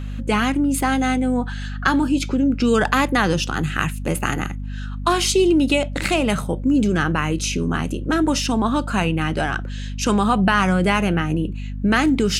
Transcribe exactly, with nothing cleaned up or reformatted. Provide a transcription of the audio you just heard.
در میزنن و اما هیچ کدوم جرأت نداشتن حرف بزنن. آشیل میگه خیلی خوب، میدونم برای چی اومدین، من با شماها کاری ندارم، شماها برادر منین، من دشمن